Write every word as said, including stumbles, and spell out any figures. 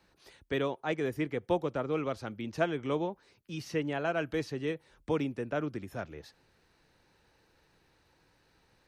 Pero hay que decir que poco tardó el Barça en pinchar el globo y señalar al P S G por intentar utilizarles.